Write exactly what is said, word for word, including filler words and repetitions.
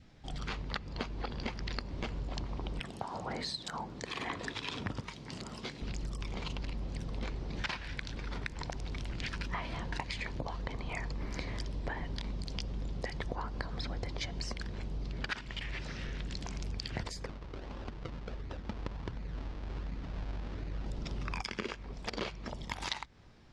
Always so good. I have extra guac in here, but that guac comes with the chips. It's the